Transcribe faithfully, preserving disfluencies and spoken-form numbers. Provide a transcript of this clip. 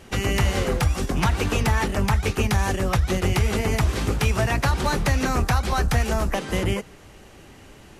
மட்டிக்கினாரு மட்டிக்கினாரு ஒருத்தரு இவரை காப்பாத்தணும் காப்பாத்தணும் கத்தரு